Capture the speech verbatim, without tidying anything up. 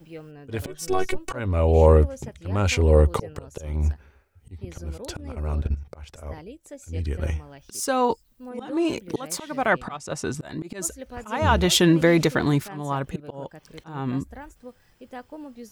But if it's like a promo or a commercial or a corporate thing, you can kind of turn that around and bash it out immediately. So let me let's talk about our processes then, because I audition very differently from a lot of people. Um,